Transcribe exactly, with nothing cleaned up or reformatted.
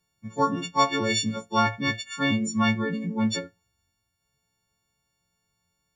Important population of black-necked cranes migrating in winter.